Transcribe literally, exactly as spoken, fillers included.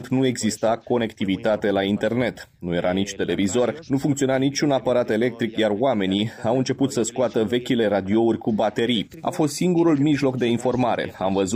Nu exista conectivitate la internet, nu era nici televizor, nu funcționa niciun aparat electric, iar oamenii au început să scoată vechile radiouri cu baterii. A fost singurul mijloc de informare. Am văzut